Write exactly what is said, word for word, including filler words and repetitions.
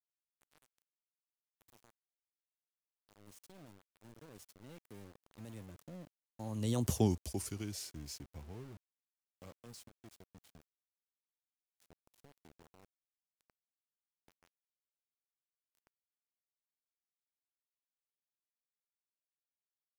On pourrait estimer que Emmanuel Macron, en ayant pro- proféré ces, ces paroles, a insulté sa conscience.